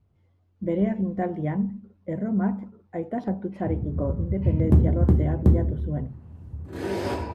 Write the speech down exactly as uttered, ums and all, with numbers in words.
Bere agintaldian, Erromak aita santuzarekiko independentzia lortzea bilatu zuen.